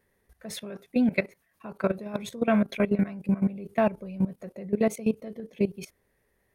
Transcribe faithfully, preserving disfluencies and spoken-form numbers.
Kasvavad pinged hakkavad üha suuremat rolli mängima militaarpõhimõtetel üles ehitatud riigis.